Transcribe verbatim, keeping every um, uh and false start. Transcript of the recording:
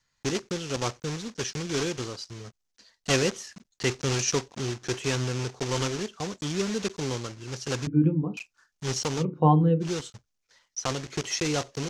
Black Mirror'a baktığımızda da şunu görüyoruz aslında. Evet, teknoloji çok kötü yönlerini kullanabilir ama iyi yönde de kullanılabilir. Mesela bir bölüm var. İnsanları puanlayabiliyorsun. Sana bir kötü şey yaptığını